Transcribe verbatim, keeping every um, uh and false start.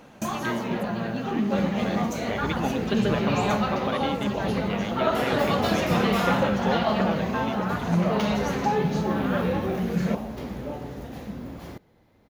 Cái biết môn tính tức là không không không phải đi đi bộ mà dạng như là theo cái tuyến trong thành phố, cái đó là đi bộ.